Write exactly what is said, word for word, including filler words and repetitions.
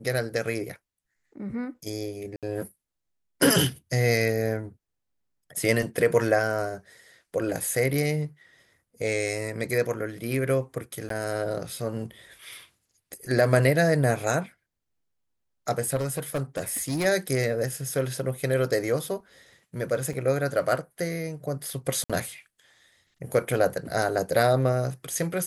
Geralt de Rivia. Ujú. Y eh, si bien entré por la, por la serie, eh, me quedé por los libros porque la, son, la manera de narrar, a pesar de ser fantasía, que a veces suele ser un género tedioso, me parece que logra atraparte en cuanto a sus personajes, en cuanto a la, a la trama. Siempre